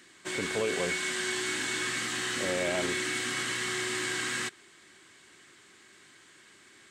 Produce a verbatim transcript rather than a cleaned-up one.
completely. And